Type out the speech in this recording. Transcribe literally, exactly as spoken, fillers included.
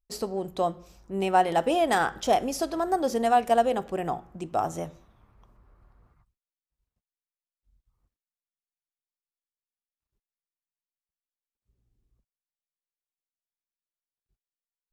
questo punto ne vale la pena? Cioè, mi sto domandando se ne valga la pena oppure no, di base.